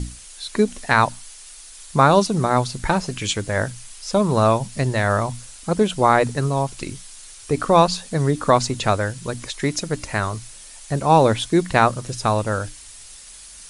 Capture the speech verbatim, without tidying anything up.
Scooped out. Miles and miles of passages are there, some low and narrow, others wide and lofty. They cross and recross each other like the streets of a town, and all are scooped out of the solid earth.